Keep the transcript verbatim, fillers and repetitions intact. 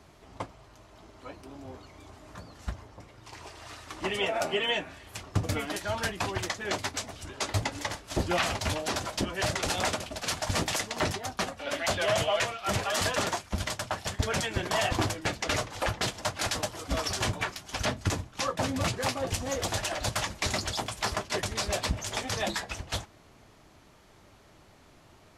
Right, a little more. Get him in, get him in. Okay, Nick, I'm ready for you too. Good job. Go ahead and put it up. Yeah, I want, I, I better put him in the net. Or bring him up, grab by the tail. Here, use that, use that.